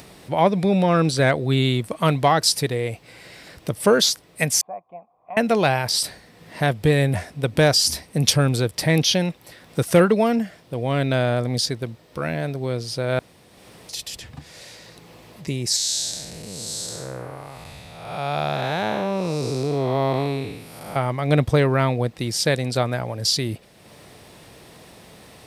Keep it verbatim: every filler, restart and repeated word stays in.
All the boom arms that we've unboxed today, the first and second and the last have been the best in terms of tension. The third one, the one, uh, let me see, the brand was uh, the uh, um, I'm going to play around with the settings on that one and see.